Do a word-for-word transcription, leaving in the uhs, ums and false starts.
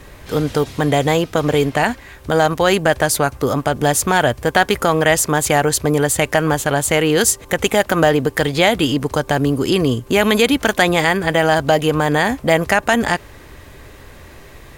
untuk mendanai pemerintah melampaui batas waktu empat belas Maret, tetapi Kongres masih harus menyelesaikan masalah serius ketika kembali bekerja di ibu kota minggu ini. Yang menjadi pertanyaan adalah bagaimana dan kapan akan